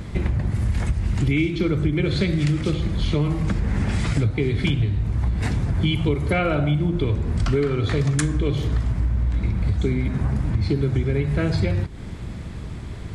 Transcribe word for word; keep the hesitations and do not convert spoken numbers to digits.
De hecho, los primeros seis minutos son los que definen. Y por cada minuto, luego de los seis minutos que estoy diciendo en primera instancia,